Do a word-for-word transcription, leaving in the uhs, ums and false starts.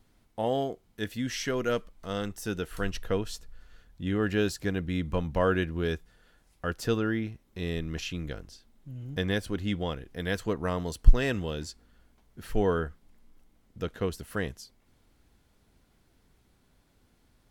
all if you showed up onto the French coast, you were just going to be bombarded with artillery and machine guns. Mm-hmm. And that's what he wanted. And that's what Rommel's plan was for the coast of France.